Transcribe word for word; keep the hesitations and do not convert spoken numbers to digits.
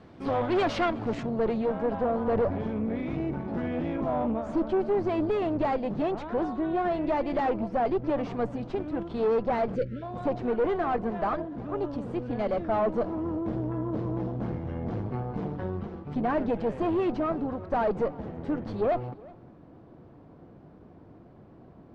Zorlu yaşam koşulları yıldırdı onları. sekiz yüz elli engelli genç kız Dünya Engelliler Güzellik Yarışması için Türkiye'ye geldi. Seçmelerin ardından on ikisi finale kaldı. Final gecesi heyecan doruktaydı. Türkiye